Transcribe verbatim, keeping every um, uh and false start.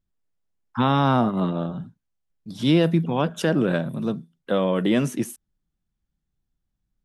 हाँ, ये अभी बहुत चल रहा है, मतलब ऑडियंस इस